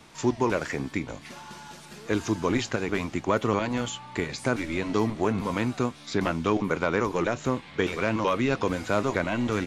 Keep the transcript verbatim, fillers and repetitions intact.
Fútbol argentino. El futbolista de veinticuatro años, que está viviendo un buen momento, se mandó un verdadero golazo. Belgrano había comenzado ganando el